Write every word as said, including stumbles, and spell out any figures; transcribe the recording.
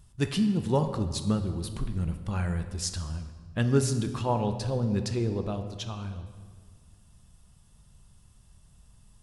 The King of Lachlan's mother was putting on a fire at this time and listened to Connell telling the tale about the child.